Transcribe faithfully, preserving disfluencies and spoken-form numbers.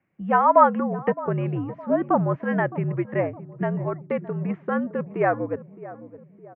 ಯಾವಾಗ್ಲೂ ಊಟದ ಕೊನೆಯಲ್ಲಿ ಸ್ವಲ್ಪ ಮೊಸರನ್ನ ತಿಂದ್ಬಿಟ್ರೆ ನಂಗೆ ಹೊಟ್ಟೆ ತುಂಬಿ ಸಂತೃಪ್ತಿ ಆಗೋಗುತ್ತೆ.